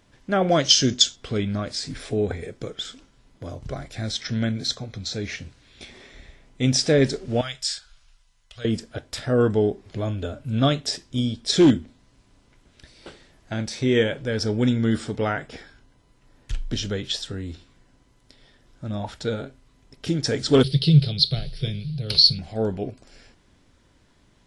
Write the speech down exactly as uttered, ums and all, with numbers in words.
Now white should play knight c four here, but, well, black has tremendous compensation. Instead, white played a terrible blunder, knight e two. And here there's a winning move for black, bishop h three. And after the king takes, well, if the king comes back, then there are some horrible